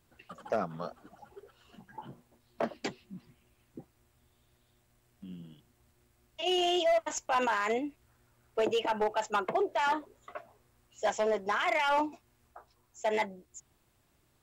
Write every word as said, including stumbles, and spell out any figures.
Tama. Hmm. Eh, oras pa man, pwede ka bukas magpunta sa sunod na araw, sa nad